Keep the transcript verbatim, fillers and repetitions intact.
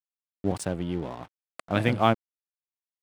whatever you are. And I think I'm